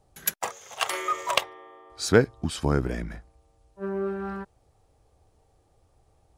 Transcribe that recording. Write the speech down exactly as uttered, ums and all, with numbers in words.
Sve u svoje vreme.